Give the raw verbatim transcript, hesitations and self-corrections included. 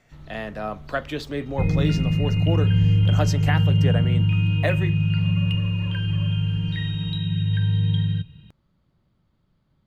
And uh, Prep just made more plays in the fourth quarter than Hudson Catholic did. I mean, every